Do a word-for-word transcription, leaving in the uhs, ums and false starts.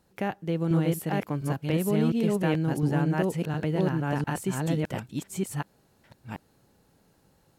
devono essere consapevoli che stanno usando la pedalata assistita.